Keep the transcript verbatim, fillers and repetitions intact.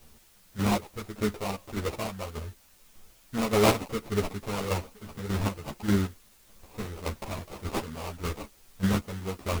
not typically taught to the hot mother. You know, the last step to the tutorial is maybe how to skew things like top system objects and make them look like